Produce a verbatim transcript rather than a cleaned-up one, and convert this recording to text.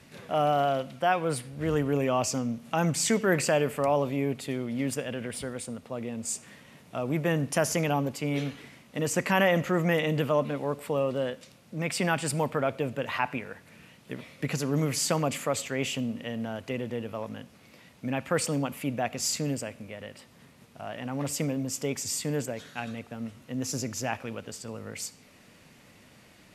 Uh, that was really, really awesome. I'm super excited for all of you to use the editor service and the plugins. Uh, we've been testing it on the team, and it's the kind of improvement in development workflow that makes you not just more productive, but happier, it, because it removes so much frustration in uh, day-to-day development. I mean, I personally want feedback as soon as I can get it. Uh, and I want to see my mistakes as soon as I, I make them, and this is exactly what this delivers.